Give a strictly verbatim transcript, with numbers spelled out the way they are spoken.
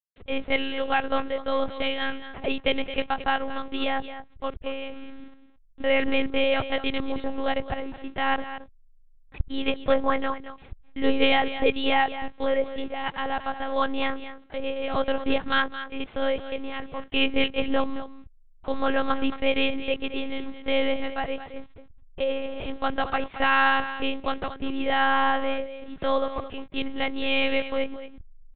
es el lugar donde todos llegan. Ahí tenés que pasar unos días porque realmente, o sea, tiene muchos lugares para visitar. Y después, bueno, lo ideal sería que puedes ir a, a la Patagonia eh, otros días más. Eso es genial porque es, el, es lo, como lo más diferente que tienen ustedes, me parece. Eh, en cuanto a paisaje, en cuanto a actividades y todo, porque tienes la nieve, pues